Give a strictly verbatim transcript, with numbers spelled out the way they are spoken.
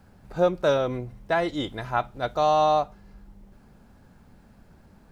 เพิ่มเติมได้อีกนะครับแล้วก็